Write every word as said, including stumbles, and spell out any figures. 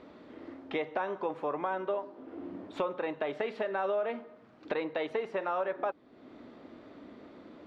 que están conformando, son treinta y seis senadores, treinta y seis senadores